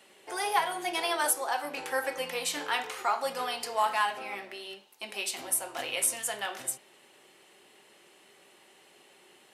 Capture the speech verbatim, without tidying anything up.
I don't think any of us will ever be perfectly patient. I'm probably going to walk out of here and be impatient with somebody as soon as I'm done with this.